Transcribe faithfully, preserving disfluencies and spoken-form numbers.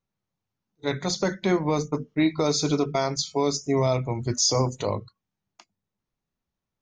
The retrospective was the precursor to the band's first new album with Surf Dog.